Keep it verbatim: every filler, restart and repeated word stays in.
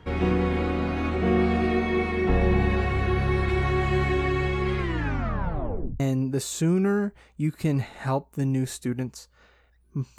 And the sooner you can help the new students